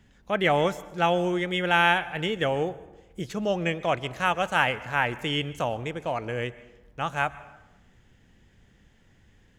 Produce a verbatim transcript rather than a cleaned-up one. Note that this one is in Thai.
ก็เดี๋ยวเรายังมีเวลาอันนี้เดี๋ยวอีกชั่วโมงหนึ่งก่อนกินข้าวก็ถ่ายถ่ายซีนสองนี่ไปก่อนเลยเนาะครับ